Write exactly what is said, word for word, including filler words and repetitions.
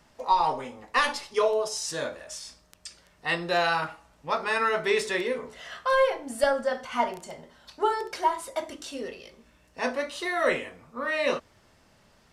R-Wing, at your service. And, uh, what manner of beast are you? I am Zelda Paddington, world-class Epicurean. Epicurean? Really?